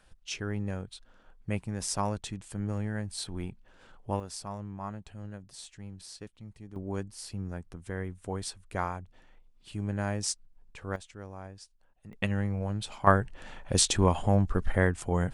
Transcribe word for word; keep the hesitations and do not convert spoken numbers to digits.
cheery notes, making the solitude familiar and sweet, while the solemn monotone of the stream sifting through the woods seemed like the very voice of God, humanized, terrestrialized, and entering one's heart as to a home prepared for it.